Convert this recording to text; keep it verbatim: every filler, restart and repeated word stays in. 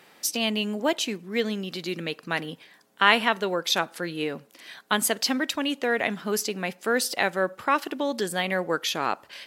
Understanding what you really need to do to make money, I have the workshop for you. On September twenty-third, I'm hosting my first ever Profitable Designer Workshop.